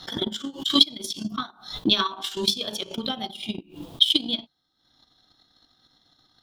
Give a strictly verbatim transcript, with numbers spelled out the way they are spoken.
可能出出现的情况，你要熟悉而且不断的去训练。